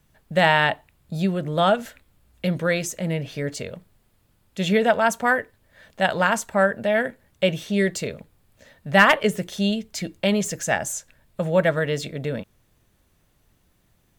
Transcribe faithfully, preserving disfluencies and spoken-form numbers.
that you would love, embrace, and adhere to. Did you hear that last part? That last part there, adhere to. That is the key to any success of whatever it is you're doing.